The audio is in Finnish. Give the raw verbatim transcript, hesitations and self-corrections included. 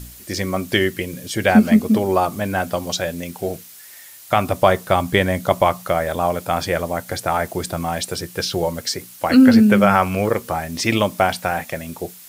kriittisimman tyypin sydämeen, kun tullaan, mennään tuommoiseen niin kuin kantapaikkaan, pieneen kapakkaan ja lauletaan siellä vaikka sitä aikuista naista sitten suomeksi, vaikka mm. sitten vähän murtaen, niin silloin päästään ehkä niin kuin